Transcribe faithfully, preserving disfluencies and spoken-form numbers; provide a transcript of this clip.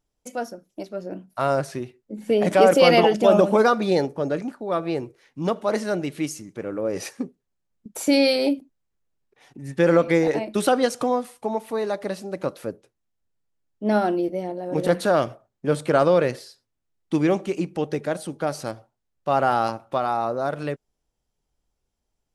esposo, mi esposo. Ah, sí. Sí, Es que a yo ver, estoy en el cuando, cuando último. juegan bien, cuando alguien juega bien, no parece tan difícil, pero lo es. Sí, Pero lo sí. que, Ay, ¿tú sabías cómo, cómo fue la creación de Codfed? no, ni idea, la verdad. Muchacha, los creadores tuvieron que hipotecar su casa para, para darle